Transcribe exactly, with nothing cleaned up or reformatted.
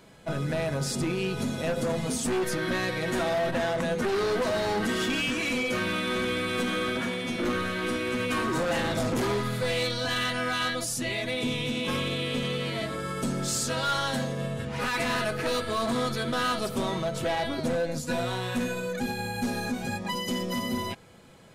And Manistee, and from the streets of Mackinac down to Milwaukee. Well, I'm a blue Freightliner, I'm a city. Son, I got a couple hundred miles before my traveling's done.